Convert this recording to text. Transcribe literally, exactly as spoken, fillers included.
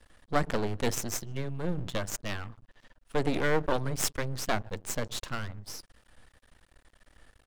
Luckily this is a new moon just now, for the herb only springs up at such times.